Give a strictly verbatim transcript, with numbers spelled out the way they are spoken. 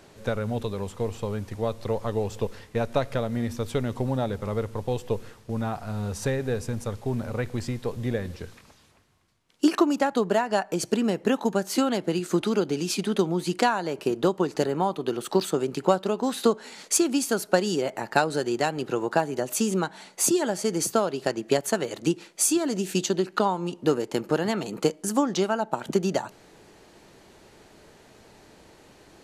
terremoto dello scorso ventiquattro agosto e attacca l'amministrazione comunale per aver proposto una uh, sede senza alcun requisito di legge. Il Comitato Braga esprime preoccupazione per il futuro dell'Istituto Musicale che dopo il terremoto dello scorso ventiquattro agosto si è visto sparire a causa dei danni provocati dal sisma sia la sede storica di Piazza Verdi sia l'edificio del Comi dove temporaneamente svolgeva la parte didattica.